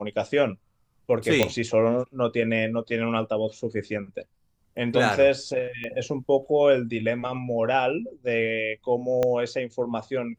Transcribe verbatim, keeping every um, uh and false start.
comunicación, porque sí. por sí solo no tiene, no tiene un altavoz suficiente. Entonces, claro. eh, es un poco el dilema moral de cómo esa información